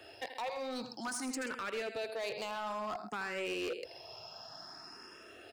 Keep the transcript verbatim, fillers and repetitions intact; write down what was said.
I'm listening to an audiobook right now by